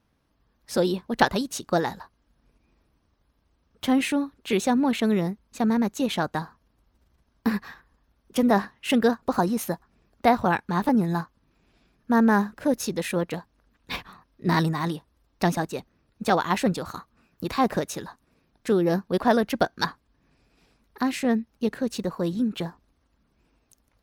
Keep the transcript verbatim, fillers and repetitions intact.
所以我找他一起过来了。传叔指向陌生人，向妈妈介绍道：“啊，真的，顺哥，不好意思，待会儿麻烦您了。”妈妈客气地说着：“哪里哪里，张小姐，你叫我阿顺就好，你太客气了，助人为快乐之本嘛。”阿顺也客气地回应着。